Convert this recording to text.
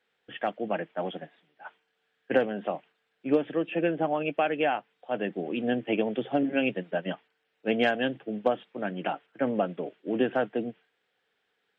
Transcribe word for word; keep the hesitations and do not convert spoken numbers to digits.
것이라고 말했다고 전했습니다. 그러면서 이것으로 최근 상황이 빠르게 악화되고 있는 배경도 설명이 된다며 왜냐하면 돈바스뿐 아니라 크림반도, 오데사 등